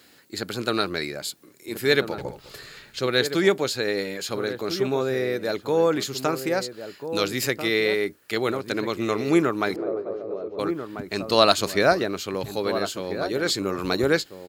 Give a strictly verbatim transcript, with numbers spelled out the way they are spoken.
y se presentan unas medidas. Incidiré poco. Sobre el estudio, pues eh, sobre el consumo de, de alcohol y sustancias, nos dice que, que bueno, tenemos muy normalizado en toda la sociedad, ya no solo jóvenes o mayores, sino los mayores.